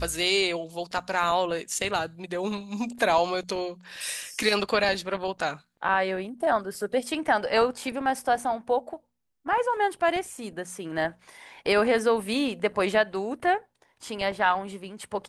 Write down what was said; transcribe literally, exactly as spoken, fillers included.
fazer ou voltar pra aula, sei lá, me deu um, um trauma, eu tô criando coragem pra voltar. Ah, eu entendo, super te entendo. Eu tive uma situação um pouco mais ou menos parecida, assim, né? Eu resolvi, depois de adulta, tinha já uns vinte e pouquinhos